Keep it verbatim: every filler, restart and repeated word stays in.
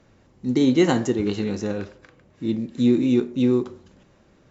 dey just answer the question yourself you you you you